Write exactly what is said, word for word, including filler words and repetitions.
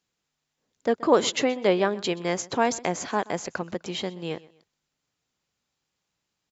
the coach trained the young gymnast twice as hard as the competition neared